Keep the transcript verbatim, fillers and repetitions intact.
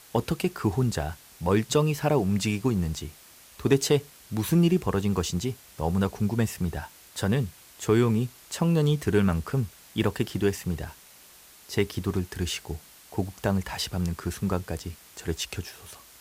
어떻게 그 혼자 멀쩡히 살아 움직이고 있는지, 도대체 무슨 일이 벌어진 것인지 너무나 궁금했습니다. 저는 조용히 청년이 들을 만큼 이렇게 기도했습니다. 제 기도를 들으시고 고국땅을 다시 밟는 그 순간까지 저를 지켜주소서.